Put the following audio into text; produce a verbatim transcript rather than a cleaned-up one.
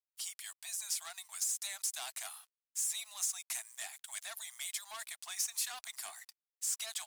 Keep your business running with Stamps dot com. Seamlessly connect with every major marketplace and shopping cart. Schedule